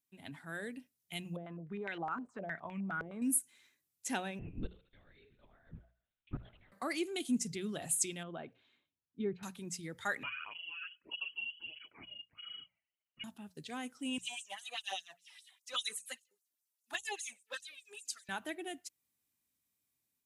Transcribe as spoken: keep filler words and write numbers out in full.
and heard. And when we are lost in our own minds, telling little stories or, or even making to-do lists, you know, like you're talking to your partner. Top off the dry cleaning. I gotta do all these. It's like whether they, whether you mean to or not, they're gonna